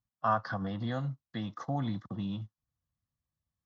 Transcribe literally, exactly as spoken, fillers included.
A. Chamäleon, B. Kolibri.